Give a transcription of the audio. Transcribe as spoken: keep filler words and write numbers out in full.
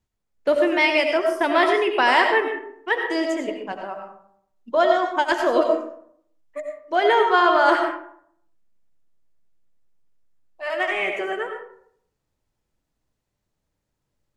तो फिर मैं कहता हूँ समझ नहीं पाया पर पर दिल से लिखा था। बोलो हंसो। बोलो वाह वाह। है ना ये अच्छा था ना।